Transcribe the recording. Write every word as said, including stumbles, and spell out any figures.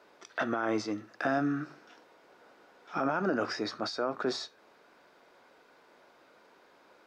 Amazing. Um, I'm having a look at this myself because